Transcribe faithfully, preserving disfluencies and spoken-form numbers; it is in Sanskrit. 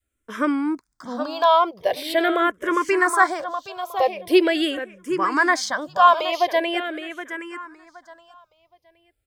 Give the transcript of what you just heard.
अहं कृमीणां दर्शनमात्रमपि न सहे, तद्धि मयि वमनशङ्कामेव जनयत्।